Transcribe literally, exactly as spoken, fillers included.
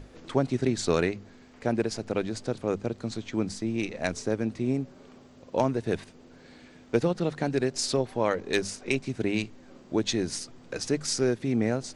twenty-three, sorry, candidates that are registered for the third constituency and seventeen on the fifth. The total of candidates so far is eighty-three, which is six uh, females